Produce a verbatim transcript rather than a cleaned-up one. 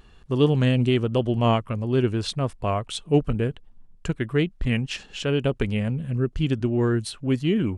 The little man gave a double knock on the lid of his snuff-box, opened it, took a great pinch, shut it up again, and repeated the words, "With you."